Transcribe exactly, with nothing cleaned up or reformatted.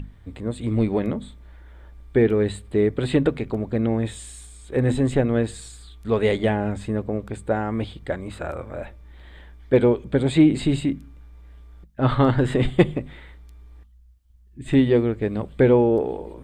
y muy buenos, pero este, pero siento que como que no es, en esencia no es lo de allá, sino como que está mexicanizado, ¿verdad? Pero, pero sí, sí, sí, ajá, sí, sí, yo creo que no, pero